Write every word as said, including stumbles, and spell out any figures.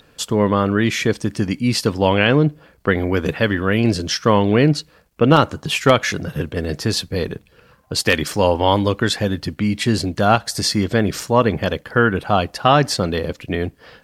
Storm Henri shifted to the east of Long Island, bringing with it heavy rains and strong winds, but not the destruction that had been anticipated. A steady flow of onlookers headed to beaches and docks to see if any flooding had occurred at high tide Sunday afternoon,